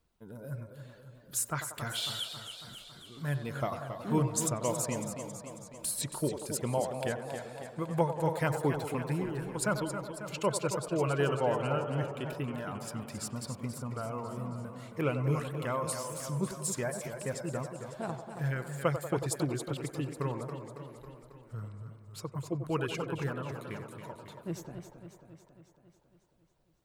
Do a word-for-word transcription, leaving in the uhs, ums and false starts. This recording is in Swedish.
stackars människa hunsad av sin psykotiska make. Vad, vad kan jag få utifrån det? Och sen så förstås läsa på när det gäller Wagner, mycket kring antisemitismen som finns där och in, hela den mörka och smutsiga, äckliga sidan. Ja. För att få ett historiskt perspektiv på rollen. Så att man får både kött och benen och rent. Just det, just det, just det.